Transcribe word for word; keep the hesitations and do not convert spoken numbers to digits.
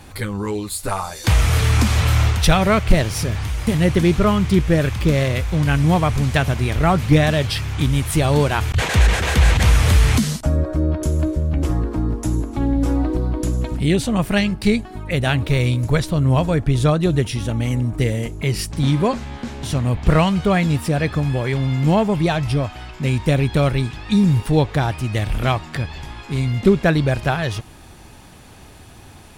Rock and roll style. Ciao rockers, tenetevi pronti perché una nuova puntata di Rock Garage inizia ora. Io sono Frankie ed anche in questo nuovo episodio decisamente estivo sono pronto a iniziare con voi un nuovo viaggio nei territori infuocati del rock in tutta libertà e